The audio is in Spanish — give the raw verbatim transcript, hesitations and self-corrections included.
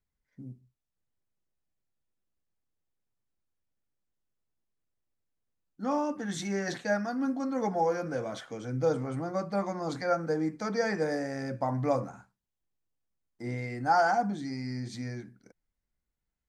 No, pero sí, es que además me encuentro con mogollón de vascos. Entonces, pues me he encontrado con unos que eran de Vitoria y de Pamplona. Y nada, pues sí, sí,